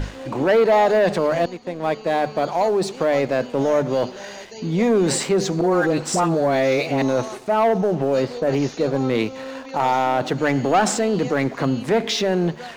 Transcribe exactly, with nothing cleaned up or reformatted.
great at it or anything like that, but always pray that the Lord will use his word in some way and the fallible voice that he's given me uh, to bring blessing, to bring conviction,